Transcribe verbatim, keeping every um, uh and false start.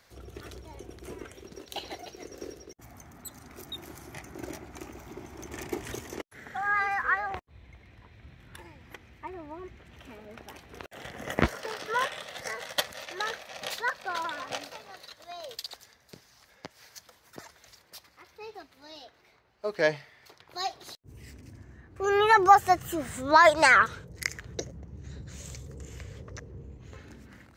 Okay. Like, we need a bus that's right now.